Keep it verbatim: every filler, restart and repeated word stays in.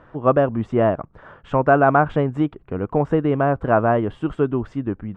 Robert Bussière. Chantal Lamarche indique que le Conseil des maires travaille sur ce dossier depuis